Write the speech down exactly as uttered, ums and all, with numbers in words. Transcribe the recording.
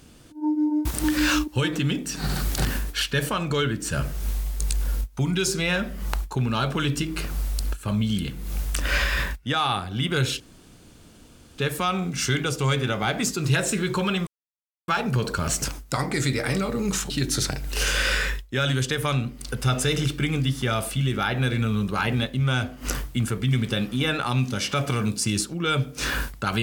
Heute mit Stefan Golbitzer. Bundeswehr, Kommunalpolitik, Familie. Ja, lieber Stefan, schön, dass du heute dabei bist und herzlich willkommen im Weiden-Podcast. Danke für die Einladung, hier zu sein. Ja, lieber Stefan, tatsächlich bringen dich ja viele Weidnerinnen und Weidner immer in Verbindung mit deinem Ehrenamt als Stadtrat und CSUler. Da